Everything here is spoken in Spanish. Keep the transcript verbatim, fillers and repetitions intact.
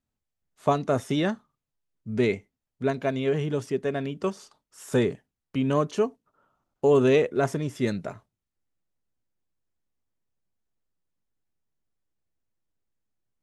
Fantasía. B. Blancanieves y los siete enanitos. C. Pinocho. O D. La Cenicienta.